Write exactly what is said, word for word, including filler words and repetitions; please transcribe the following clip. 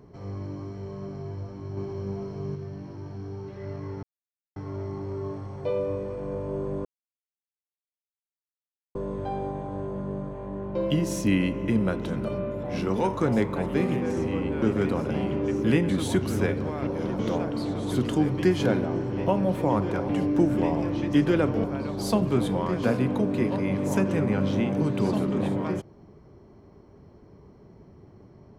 Ici et maintenant, je reconnais qu'en vérité, je veux dans la vie, l'aîne du succès se trouve déjà là, en mon fort interne du pouvoir et de l'abondance, sans besoin d'aller conquérir cette énergie autour de moi.